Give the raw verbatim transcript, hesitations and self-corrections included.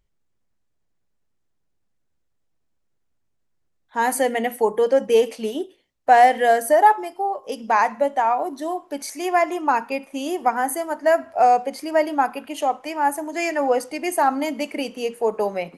हाँ सर, मैंने फोटो तो देख ली। पर अ, सर आप मेरे को एक बात बताओ, जो पिछली वाली मार्केट थी वहां से, मतलब अ, पिछली वाली मार्केट की शॉप थी वहां से मुझे यूनिवर्सिटी भी सामने दिख रही थी एक फोटो में।